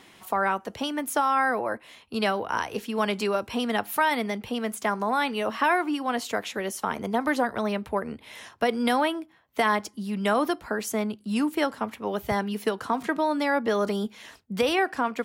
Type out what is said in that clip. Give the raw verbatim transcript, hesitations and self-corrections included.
far out the payments are, or, you know, uh, if you want to do a payment up front and then payments down the line, you know, however you want to structure it is fine. The numbers aren't really important, but knowing that you know the person, you feel comfortable with them, you feel comfortable in their ability, they are comfortable